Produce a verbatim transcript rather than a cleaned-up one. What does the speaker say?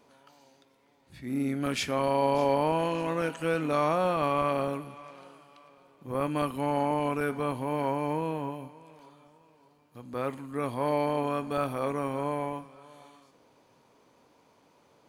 في مشارق الأرض ومغاربها وبرها وبحرها